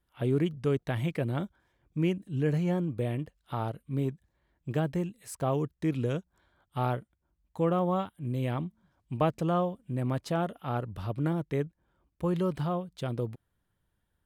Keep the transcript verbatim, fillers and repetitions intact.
ᱟᱭᱩᱨᱤᱡ ᱫᱚᱭ ᱛᱟᱦᱮᱸ ᱠᱟᱱᱟ ᱢᱤᱫ ᱞᱟᱹᱲᱦᱟᱹᱭᱟᱱ ᱵᱮᱱᱰ ᱟᱨ ᱢᱤᱫ ᱜᱟᱫᱮᱞ ᱥᱠᱟᱣᱩᱴ ᱛᱤᱨᱞᱟᱹ ᱟᱨ ᱠᱚᱲᱟᱣᱟᱜ ᱱᱮᱭᱟᱢ ᱵᱟᱛᱞᱟᱣ, ᱱᱮᱢᱟᱪᱟᱨ ᱟᱨ ᱵᱷᱟᱵᱽᱱᱟ ᱟᱛᱮᱫ ᱯᱳᱭᱞᱳ ᱫᱷᱟᱣ ᱪᱟᱸᱫᱳ